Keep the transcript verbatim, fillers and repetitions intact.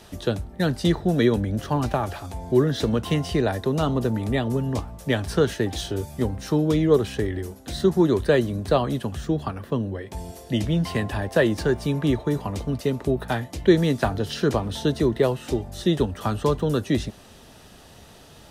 阵，让几乎没有明窗的大堂，无论什么天气来都那么的明亮温暖。两侧水池涌出微弱的水流，似乎有在营造一种舒缓的氛围。礼宾前台在一侧金碧辉煌的空间铺开，对面长着翅膀的狮鹫雕塑，是一种传说中的巨型